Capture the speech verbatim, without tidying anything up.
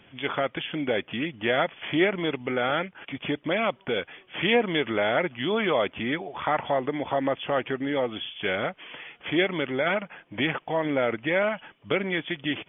jihati shundaki, gap fermer bilan ketmayapti. Fermerlar go'yoki har holda Muhammad Shokirning yozishicha, fermerlar dehqonlarga bir necha gektar